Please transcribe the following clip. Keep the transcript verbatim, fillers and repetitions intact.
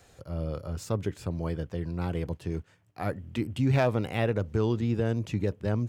a, a subject some way that they're not able to. Uh, do, do you have an added ability then to get them